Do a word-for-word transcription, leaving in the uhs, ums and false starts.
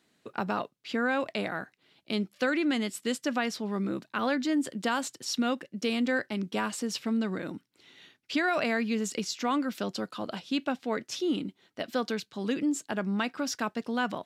about Puro Air. In thirty minutes, this device will remove allergens, dust, smoke, dander, and gases from the room. Puro Air uses a stronger filter called a HEPA fourteen that filters pollutants at a microscopic level.